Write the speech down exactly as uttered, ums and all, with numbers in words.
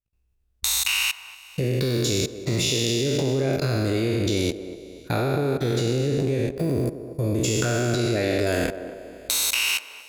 Ebitookye ebishemereire kubura aha mirembe ahabw'obu ebitookye nibyo kurya bikungu omu bicweka bingi bya Uganda.